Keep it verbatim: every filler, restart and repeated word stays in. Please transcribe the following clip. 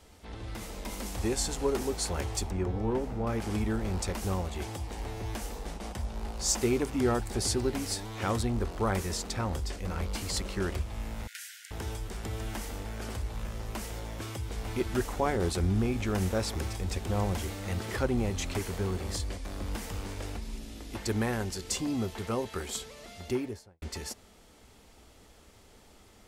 This is what it looks like to be a worldwide leader in technology. State-of-the-art facilities housing the brightest talent in I T security. It requires a major investment in technology and cutting-edge capabilities. It demands a team of developers, data scientists,